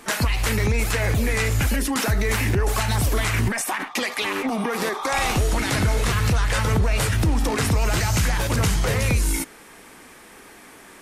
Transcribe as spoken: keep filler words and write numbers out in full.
Underneath that knee, this was again, you can explain. Mess up, click, like, boom, break the thing. Open at the door, clock, clock, on the race. Two stories, floor, I got flat with a bass.